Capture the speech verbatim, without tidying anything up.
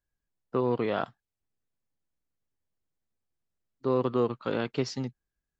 Doğru ya. Doğru doğru. Ya kesinlikle.